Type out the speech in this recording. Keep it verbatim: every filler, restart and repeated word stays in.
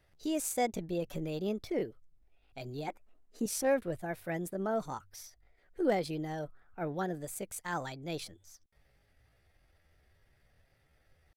He is said to be a Canadian too, and yet he served with our friends the Mohawks, who, as you know, are one of the six allied nations.